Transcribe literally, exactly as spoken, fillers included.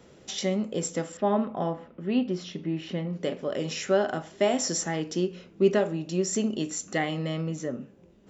is the form of redistribution that will ensure a fair society without reducing its dynamism.